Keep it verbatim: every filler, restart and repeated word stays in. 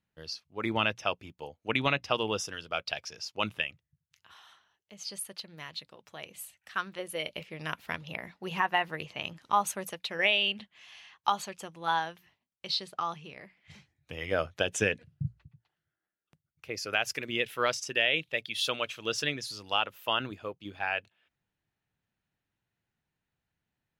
What do you want to tell people? What do you want to tell the listeners about Texas? One thing. It's just such a magical place. Come visit if you're not from here. We have everything. All sorts of terrain, all sorts of love. It's just all here. There you go. That's it. Okay, so that's going to be it for us today. Thank you so much for listening. This was a lot of fun. We hope you had